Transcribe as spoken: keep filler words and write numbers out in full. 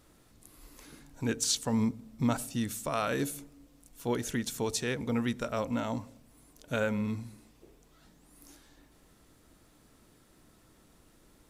And it's from Matthew five, forty-three to forty-eight. I'm going to read that out now. Um,